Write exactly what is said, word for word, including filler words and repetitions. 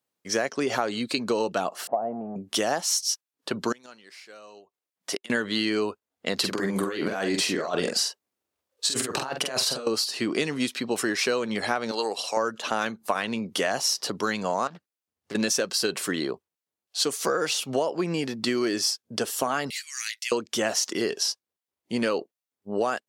exactly how you can go about finding guests to bring on your show, to interview, and to, to bring great value to your audience. So if you're a podcast host who interviews people for your show and you're having a little hard time finding guests to bring on, then this episode's for you. So first, what we need to do is define who our ideal guest is. You know, what